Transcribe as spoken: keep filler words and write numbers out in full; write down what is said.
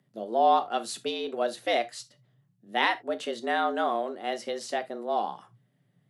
The law of speed was fixed, that which is now known as his second law.